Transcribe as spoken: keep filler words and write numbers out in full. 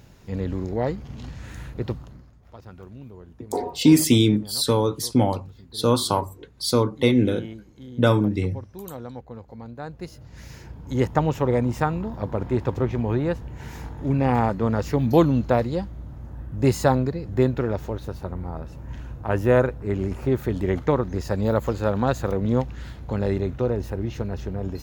en el Uruguay. Esto pasa en todo el mundo. El tema She seemed so small, so soft, so tender down there. Oportuno, hablamos con los comandantes y estamos organizando a partir de estos próximos días una donación voluntaria de sangre dentro de las Fuerzas Armadas. Ayer el jefe, el director de Sanidad de las Fuerzas Armadas se reunió con la directora del Servicio Nacional de